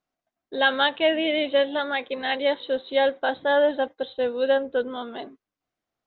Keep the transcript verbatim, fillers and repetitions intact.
La mà que dirigeix la maquinària social passa desapercebuda en tot moment.